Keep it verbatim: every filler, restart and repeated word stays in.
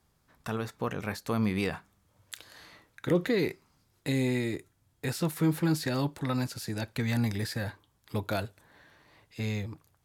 tal vez por el resto de mi vida. Creo que eh, eso fue influenciado por la necesidad que había en la iglesia local. Eh,